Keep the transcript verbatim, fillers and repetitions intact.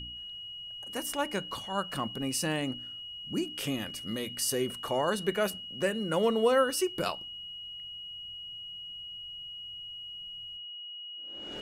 That's like a car company saying, we can't make safe cars because then no one will wear a seatbelt.